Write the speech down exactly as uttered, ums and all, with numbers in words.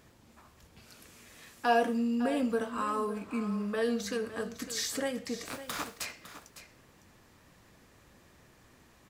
I remember how emotional and frustrated